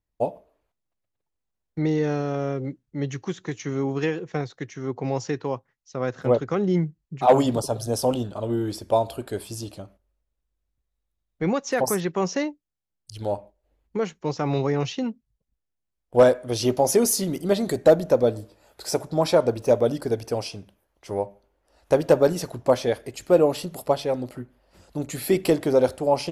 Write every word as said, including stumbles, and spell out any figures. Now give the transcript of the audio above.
Oh. Mais, euh, mais du coup, ce que tu veux ouvrir, enfin, ce que tu veux commencer, toi, ça va être un Ouais. truc en ligne, du Ah coup. oui, moi c'est un business en ligne. Ah oui, oui, oui, c'est pas un truc euh, physique, hein. Mais moi, tu sais Je à quoi pense, j'ai pensé? dis-moi. Moi, je pense à m'envoyer en Chine. Ouais, bah, j'y ai pensé aussi, mais imagine que t'habites à Bali. Parce que ça coûte moins cher d'habiter à Bali que d'habiter en Chine. Tu vois. T'habites à Bali, ça coûte pas cher. Et tu peux aller en Chine pour pas cher non plus. Donc tu fais quelques allers-retours en Chine